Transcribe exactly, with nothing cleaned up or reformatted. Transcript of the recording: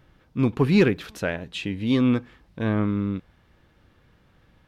ну, повірить в це, чи він ем,